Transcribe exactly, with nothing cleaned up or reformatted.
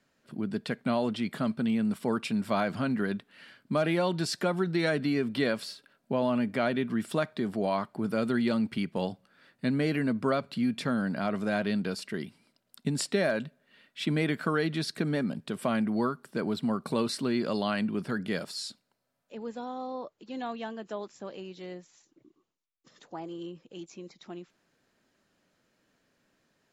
with the technology company in the Fortune five hundred, Marielle discovered the idea of gifts while on a guided reflective walk with other young people and made an abrupt U-turn out of that industry. Instead, she made a courageous commitment to find work that was more closely aligned with her gifts. It was all, you know, young adults, so ages twenty, eighteen to twenty-four.